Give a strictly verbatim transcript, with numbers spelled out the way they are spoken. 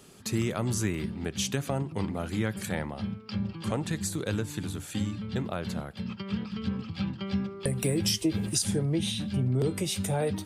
Tee am See mit Stefan und Maria Krämer. Kontextuelle Philosophie im Alltag. Geld steht, ist für mich die Möglichkeit,